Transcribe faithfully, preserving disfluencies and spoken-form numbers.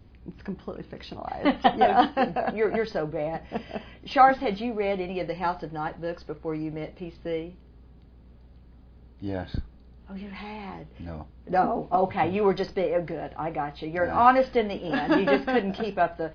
It's completely fictionalized. Yeah. you're, you're so bad. Shars, had you read any of the House of Night books before you met P C? Yes. Oh, you had? No. No, okay. You were just being good. I got you. You're yeah. honest in the end. You just couldn't keep up the